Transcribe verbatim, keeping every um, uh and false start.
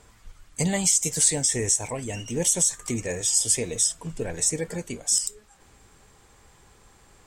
En la institución se desarrollan diversas actividades sociales, culturales y recreativas.